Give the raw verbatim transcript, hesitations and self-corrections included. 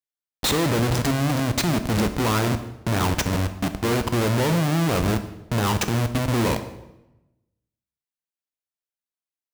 so that if the moving teeth is applied, now twenty feet vertically above knee level, now twenty feet below.